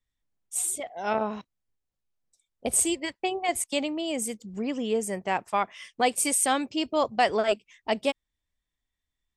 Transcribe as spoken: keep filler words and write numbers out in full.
S- uh, And see, the thing that's getting me is it really isn't that far. Like to some people, but like again,